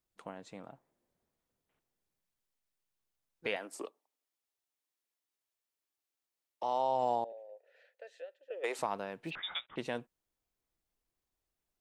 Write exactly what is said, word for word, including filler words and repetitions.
突然醒了。莲子。哦，但实际上这是违法的，必须提前